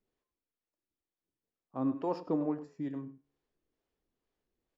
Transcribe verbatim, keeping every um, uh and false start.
антошка мультфильм